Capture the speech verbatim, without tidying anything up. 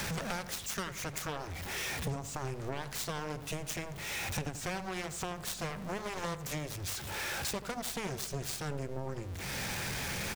the Acts Church of Troy. You'll find rock-solid teaching and a family of folks that really love Jesus. So come see us this Sunday morning.